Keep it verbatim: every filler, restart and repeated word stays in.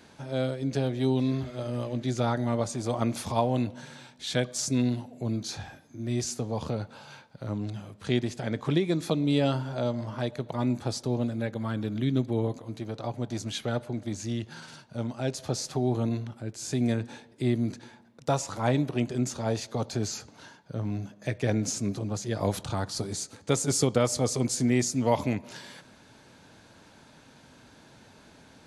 äh, interviewen äh, und die sagen mal, was sie so an Frauen schätzen. Und nächste Woche ähm, predigt eine Kollegin von mir, ähm, Heike Brand, Pastorin in der Gemeinde in Lüneburg, und die wird auch mit diesem Schwerpunkt wie sie ähm, als Pastorin, als Single eben das reinbringt ins Reich Gottes, ähm, ergänzend und was ihr Auftrag so ist. Das ist so das, was uns die nächsten Wochen